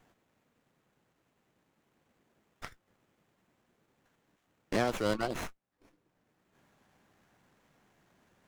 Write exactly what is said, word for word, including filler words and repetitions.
Yeah, it's really nice.